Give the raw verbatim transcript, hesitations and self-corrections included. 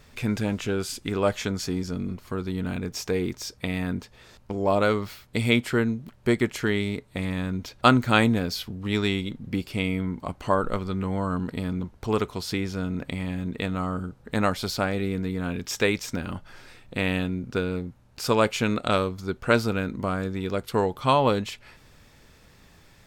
contentious election season for the United States, and a lot of hatred, bigotry, and unkindness really became a part of the norm in the political season and in our in our society in the United States now. And the selection of the president by the Electoral College